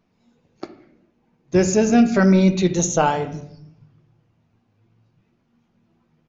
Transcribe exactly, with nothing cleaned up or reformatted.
This isn't for me to decide.